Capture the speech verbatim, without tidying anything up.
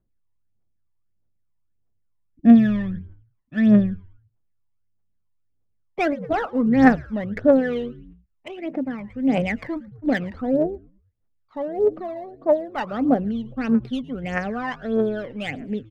อืม อืม แต่ว่าอุ่นน่ะเหมือนเคย เอ๊ะ รัฐบาลชุดไหนนะ คือเหมือนเขา เขา เขา เขาแบบว่าเหมือนมีความคิดอยู่นะว่า เออ เนี่ยมี